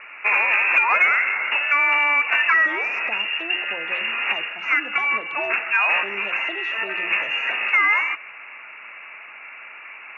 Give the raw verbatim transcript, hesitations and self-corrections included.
Please stop the recording by pressing the button again when you have finished reading this sentence.